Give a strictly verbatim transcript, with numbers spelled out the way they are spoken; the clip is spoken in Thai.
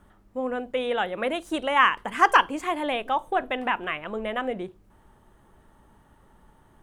วงดนตรีเหรอยังไม่ได้คิดเลยอะแต่ถ้าจัดที่ชายทะเลก็ควรเป็นแบบไหนอะมึงแนะนำหน่อยดิ